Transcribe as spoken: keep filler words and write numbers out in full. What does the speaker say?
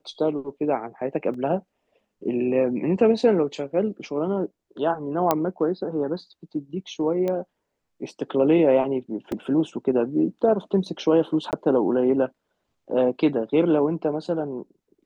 تشتغل وكده عن حياتك قبلها. ال- ان انت مثلا لو شغال شغلانه يعني نوعا ما كويسه، هي بس بتديك شويه استقلاليه يعني في الفلوس وكده، بتعرف تمسك شويه فلوس حتى لو قليله. آه كده، غير لو انت مثلا